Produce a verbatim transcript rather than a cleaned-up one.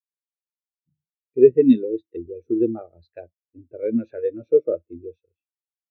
Crece en el oeste y al sur de Madagascar, en terrenos arenosos o arcillosos.